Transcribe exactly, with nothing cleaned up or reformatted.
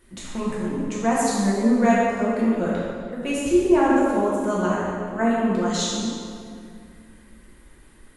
Twinkling, dressed in her new red cloak and hood, her face peeping out of the folds of the latter, bright and blushing.